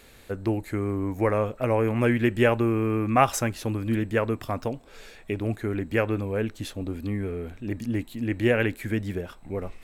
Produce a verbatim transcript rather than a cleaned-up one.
Donc euh, voilà, alors on a eu les bières de mars hein, qui sont devenues les bières de printemps, et donc euh, les bières de Noël qui sont devenues euh, les, les, les bières et les cuvées d'hiver, voilà.